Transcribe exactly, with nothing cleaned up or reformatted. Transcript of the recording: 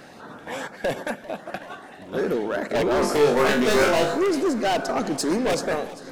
Little Racket. I'm cool. We're gonna be good. Like, who's this guy talking to? He must come.